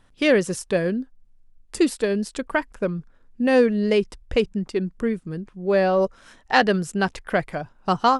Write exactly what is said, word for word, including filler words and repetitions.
Here is a stone. Two stones to crack them. No late patent improvement. Well, Adam's nutcracker. Ha ha.